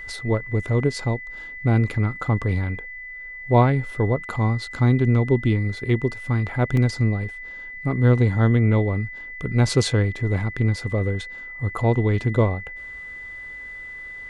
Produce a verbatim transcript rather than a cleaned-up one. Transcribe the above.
what without its help man cannot comprehend. Why, for what cause, kind and noble beings able to find happiness in life, not merely harming no one, but necessary to the happiness of others, are called away to God.